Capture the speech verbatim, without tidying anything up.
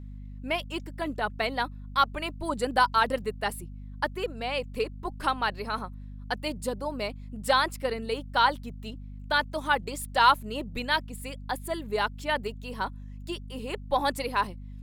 ਮੈਂ ਇੱਕ ਘੰਟਾ ਪਹਿਲਾਂ ਆਪਣੇ ਭੋਜਨ ਦਾ ਆਰਡਰ ਦਿੱਤਾ ਸੀ, ਅਤੇ ਮੈਂ ਇੱਥੇ ਭੁੱਖਾ ਮਰ ਰਿਹਾ ਹਾਂ, ਅਤੇ ਜਦੋਂ ਮੈਂ ਜਾਂਚ ਕਰਨ ਲਈ ਕਾਲ ਕੀਤੀ ਤਾਂ ਤੁਹਾਡੇ ਸਟਾਫ ਨੇ ਬਿਨਾਂ ਕਿਸੇ ਅਸਲ ਵਿਆਖਿਆ ਦੇ ਕਿਹਾ ਕੀ ਇਹ ਪਹੁੰਚ ਰਿਹਾ ਹੈ।